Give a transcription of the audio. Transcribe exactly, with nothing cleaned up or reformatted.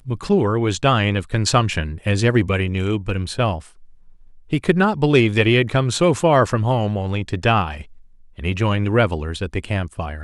McClure was dying of consumption, as everybody knew but himself. He could not believe that he had come so far from home only to die, and he joined the revelers at the campfire.